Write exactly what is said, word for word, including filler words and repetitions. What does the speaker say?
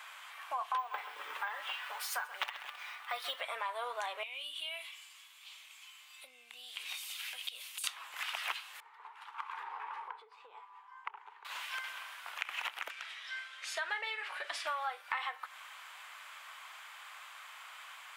well, all my art, well, some, yeah. I keep it in my little library here, in these buckets, which is here. Some I made of, so like, I have